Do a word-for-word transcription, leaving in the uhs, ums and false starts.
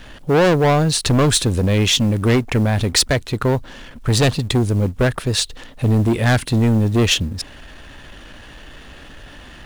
War was, to most of the nation, a great dramatic spectacle, presented to them at breakfast and in the afternoon editions.